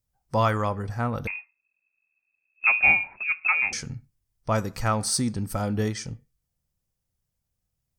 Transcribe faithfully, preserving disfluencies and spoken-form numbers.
by Robert Halliday. By the Chalcedon Foundation.